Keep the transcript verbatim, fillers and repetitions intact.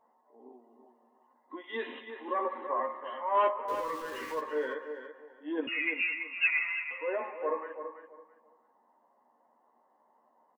तो ये पुराण साक्षात परमेश्वर है, ये स्वयं परमेश्वर